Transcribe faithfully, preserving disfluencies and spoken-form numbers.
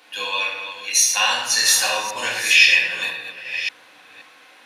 Torno in stanza e stavo ancora crescendo.